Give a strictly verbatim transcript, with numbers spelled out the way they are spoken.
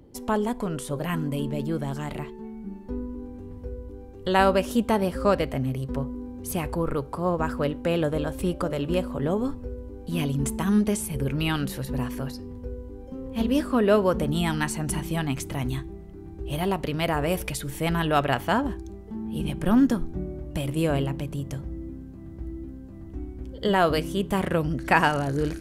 espalda con su grande y velluda garra. La ovejita dejó de tener hipo, se acurrucó bajo el pelo del hocico del viejo lobo y al instante se durmió en sus brazos. El viejo lobo tenía una sensación extraña. Era la primera vez que su cena lo abrazaba y de pronto perdió el apetito. La ovejita roncaba dulcemente.